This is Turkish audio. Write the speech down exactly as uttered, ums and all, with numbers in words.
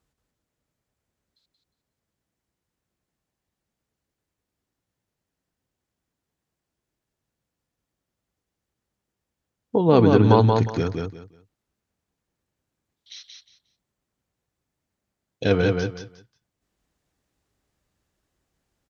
Olabilir, mantıklı. Evet.